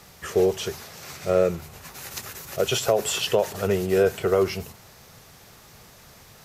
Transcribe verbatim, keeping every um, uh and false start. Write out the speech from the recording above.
forty. Um, it just helps stop any uh, corrosion.